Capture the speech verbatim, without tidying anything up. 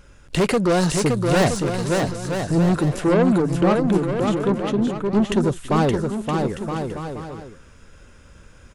Take a glass Take of a glass that, that, that, and you can throw your dark description into the fire. Into the fire.